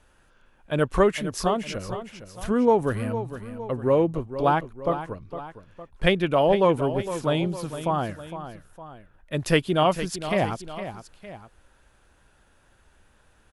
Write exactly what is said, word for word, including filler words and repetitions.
And approaching Sancho, threw over him a robe of black buckram, painted all over with flames of fire, and taking off his cap,